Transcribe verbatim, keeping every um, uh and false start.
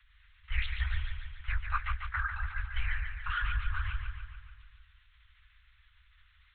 Their buckets are over there behind mine.